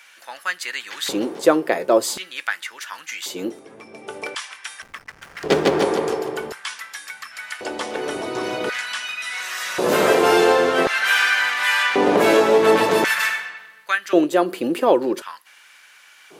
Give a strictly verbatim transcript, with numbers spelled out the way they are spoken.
狂欢节的游行将改到悉尼板球场举行。观众将凭票入场。